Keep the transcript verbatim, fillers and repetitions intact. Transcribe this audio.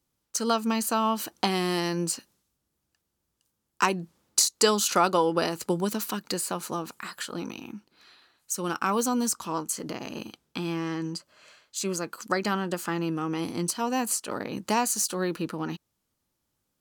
to love myself, and I still struggle with, well, what the fuck does self-love actually mean? So when I was on this call today and she was like, write down a defining moment and tell that story. That's the story people want to hear.